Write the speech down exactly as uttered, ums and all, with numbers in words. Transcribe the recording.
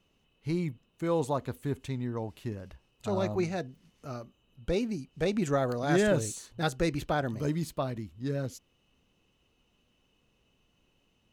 he feels like a fifteen-year-old kid. So um, like we had uh, Baby Baby Driver last yes. week. Now it's Baby Spider-Man. Baby Spidey, yes.